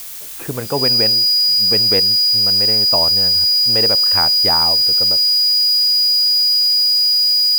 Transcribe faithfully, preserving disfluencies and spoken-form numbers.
คือมันก็เว้นเว้นเว้นเว้นมันไม่ได้ต่อเนื่องครับไม่ได้แบบขาดยาวแต่ก็แบบ